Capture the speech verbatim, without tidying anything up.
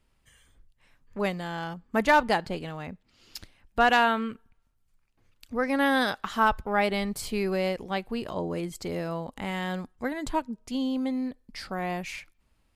when uh, my job got taken away. But um, we're going to hop right into it like we always do. And we're going to talk demon trash.